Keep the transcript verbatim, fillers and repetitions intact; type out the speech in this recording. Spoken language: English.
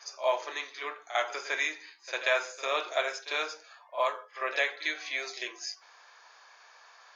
often include accessories such as surge arresters or projective fuse links.